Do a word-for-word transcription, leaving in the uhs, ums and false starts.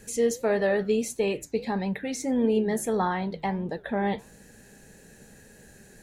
Further, these states become increasingly misaligned, and the current